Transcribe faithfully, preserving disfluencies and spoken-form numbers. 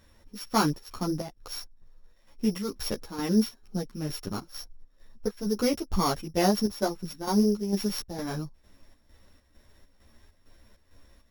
His front is convex. He droops at times, like most of us, but for the greater part he bears himself as valiantly as a sparrow.